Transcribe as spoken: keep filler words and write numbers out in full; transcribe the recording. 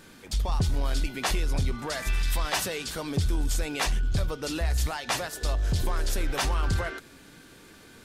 Pop one, leaving kids on your breast. Fonte coming through singing, nevertheless like Vesta. Fonte the rhyme record.